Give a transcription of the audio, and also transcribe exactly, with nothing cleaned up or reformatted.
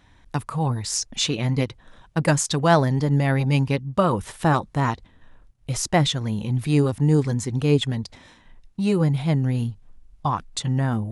Of course, she ended, Augusta Welland and Mary Mingott both felt that, especially in view of Newland's engagement, you and Henry ought to know.